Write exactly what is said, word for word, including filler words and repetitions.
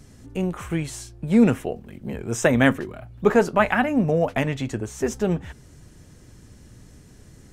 increase uniformly, you know, the same everywhere. Because by adding more energy to the system,